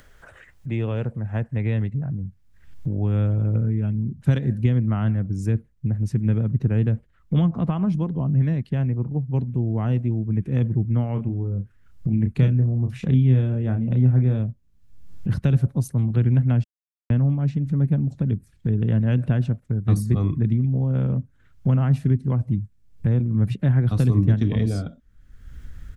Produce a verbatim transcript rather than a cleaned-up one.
دي غيرت من حياتنا جامد يعني. ويعني فرقت جامد معانا بالذات ان احنا سيبنا بقى بيت العيلة، وما انقطعناش برضو عن هناك يعني، بنروح برضو عادي وبنتقابل وبنقعد و- وبنتكلم، وما فيش اي يعني اي حاجة اختلفت اصلا، غير ان احنا عايشين يعني هم عايشين في مكان مختلف. يعني عيلتي عايشة في في البيت اصلا القديم و... وانا عايش في بيت لوحدي. فهي ما فيش اي حاجة اصلا اختلفت بيت يعني خالص. العيله